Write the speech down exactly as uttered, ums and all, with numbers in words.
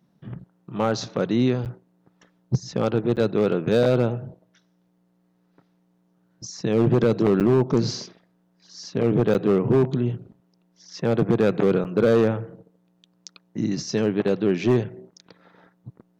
Márcio Faria, senhora vereadora Vera, senhor vereador Lucas, senhor vereador Rugli, senhora vereadora Andréia e senhor vereador G,